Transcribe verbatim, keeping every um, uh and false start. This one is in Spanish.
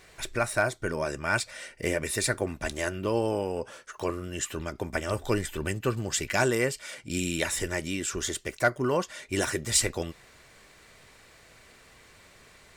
las plazas, pero además eh, a veces acompañando con instrum- acompañados con instrumentos musicales, y hacen allí sus espectáculos y la gente se con